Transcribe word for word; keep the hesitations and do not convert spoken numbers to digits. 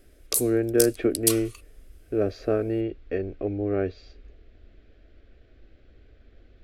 Coriander Chutney, Lasagne and Omurice